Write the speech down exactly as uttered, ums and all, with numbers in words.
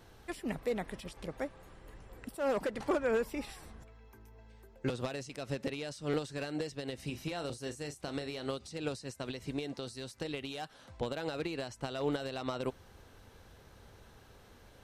Es una pena que se estropee. Es todo lo que te puedo decir. Los bares y cafeterías son los grandes beneficiados. Desde esta medianoche los establecimientos de hostelería podrán abrir hasta la una de la madrugada.